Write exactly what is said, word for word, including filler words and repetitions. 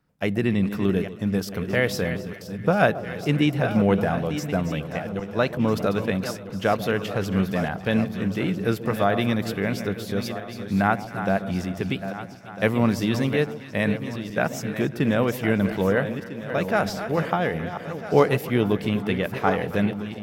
I didn't include it in this comparison, but Indeed had more downloads than LinkedIn. Like most other things, job search has moved in app, and Indeed is providing an experience that's just not that easy to beat. Everyone is using it, and that's good to know if you're an employer like us. We're hiring, or if you're looking to get hired. Then